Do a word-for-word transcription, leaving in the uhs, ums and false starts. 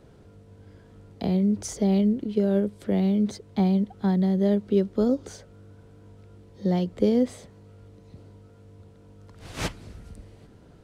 and send your friends and another pupils like this.